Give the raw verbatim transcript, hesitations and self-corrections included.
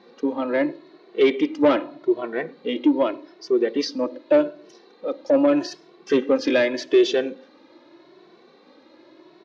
two hundred eighty-one, two hundred eighty-one. So that is not a, a common frequency line station